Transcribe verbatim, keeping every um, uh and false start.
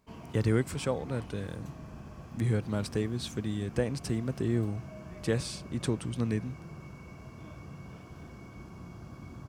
Ja, det er jo ikke for sjovt, at øh, vi hørte Miles Davis, fordi øh, dagens tema, det er jo jazz i to tusind nitten.